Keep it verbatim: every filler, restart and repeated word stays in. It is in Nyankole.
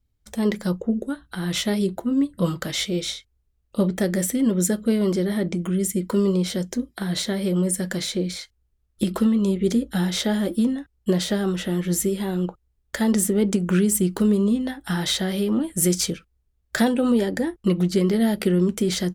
Butandika kugwa aha shaaha ikumi omu kasheeshe. Obutagasi nibuza kweyongyera aha degrees ikumi niishatu aha shaaha emwe z'akasheeshe, ikumi niibiri aha shaaha ina na shaaha mushanju z'eihangwe kandi zibe degrees ikumi niina aha shaaha emwe z'ekiro. Kandi omuyaga nigugyendera aha kilometer ishatu